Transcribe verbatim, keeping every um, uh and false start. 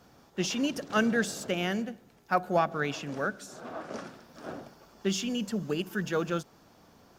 Does she need to understand how cooperation works? Does she need to wait for JoJo's